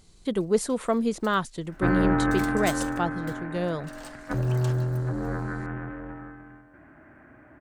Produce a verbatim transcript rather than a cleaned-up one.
a whistle from his master to bring him to be caressed by the little girl.